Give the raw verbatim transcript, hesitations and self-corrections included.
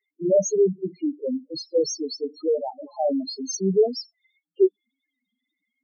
no se identifiquen espècies de flora o fauna sensibles que